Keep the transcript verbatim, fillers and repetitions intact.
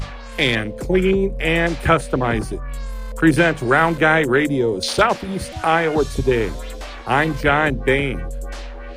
and clean and customize it. Presents Round Guy Radio's Southeast Iowa Today. I'm John Bain.